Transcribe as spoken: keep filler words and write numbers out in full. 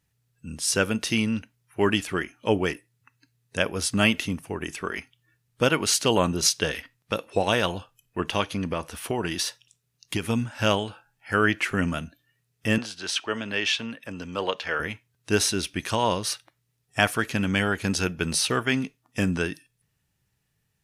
in seventeen forty-three. Oh, wait, that was nineteen forty-three. But it was still on this day. But while we're talking about the forties, give 'em hell, Harry Truman ends discrimination in the military. This is because African Americans had been serving in the